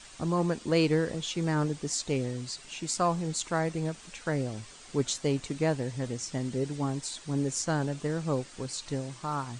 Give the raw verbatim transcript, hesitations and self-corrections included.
A moment later, as she mounted the stairs, she saw him striding up the trail, which they together had ascended once when the sun of their hope was still high.